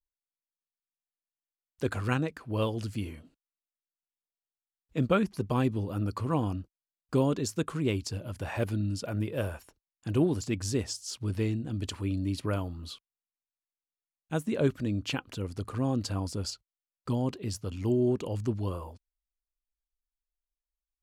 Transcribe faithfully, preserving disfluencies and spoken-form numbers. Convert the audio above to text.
The Quranic World View. In both the Bible and the Quran, God is the creator of the heavens and the earth, and all that exists within and between these realms. As the opening chapter of the Quran tells us, God is the Lord of the world.